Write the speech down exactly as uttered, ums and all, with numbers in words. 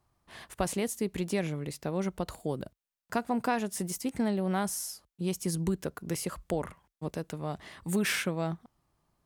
впоследствии придерживались того же подхода. Как вам кажется, действительно ли у нас есть избыток до сих пор вот этого высшего